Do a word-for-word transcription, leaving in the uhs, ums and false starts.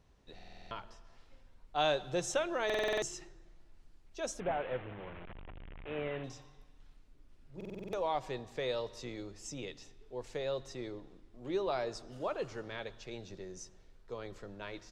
Not. Uh, the sun rises just about every morning, and we so often fail to see it or fail to realize what a dramatic change it is going from night